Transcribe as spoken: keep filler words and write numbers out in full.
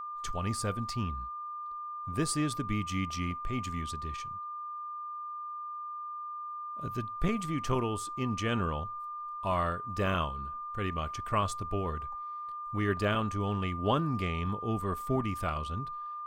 twenty seventeen. This is the B G G Page Views edition. Uh, the page view totals in general are down pretty much across the board. We are down to only one game over forty thousand,